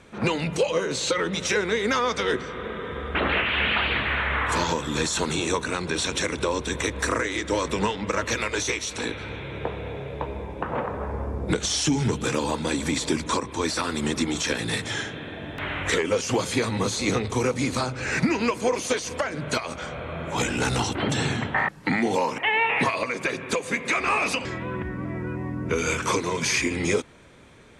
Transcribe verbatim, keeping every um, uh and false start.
Non può essermici Nenate! Folle sono io, grande sacerdote, che credo ad un'ombra che non esiste. Nessuno però ha mai visto il corpo esanime di Micene. Che la sua fiamma sia ancora viva? Non l'ho forse spenta? Quella notte muore. Maledetto ficcanaso! Eh, conosci il mio